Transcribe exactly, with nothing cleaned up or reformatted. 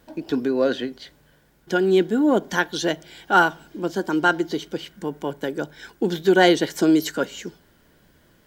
i tu było żyć. To nie było tak, że a, bo co tam baby coś po, po, po tego ubzdurają, że chcą mieć kościół.